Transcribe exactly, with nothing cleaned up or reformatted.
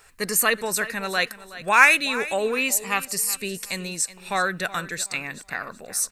The disciples are kind of like, why do you always have to speak in these hard to understand parables?